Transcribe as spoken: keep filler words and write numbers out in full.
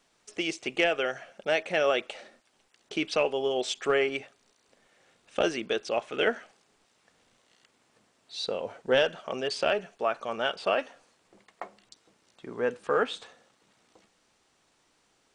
these together, and that kind of like keeps all the little stray fuzzy bits off of there. So red on this side, black on that side. Do red first.